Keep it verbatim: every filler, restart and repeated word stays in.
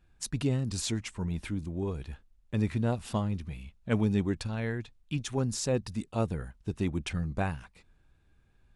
began to search for me through the wood, and they could not find me, and when they were tired, each one said to the other that they would turn back.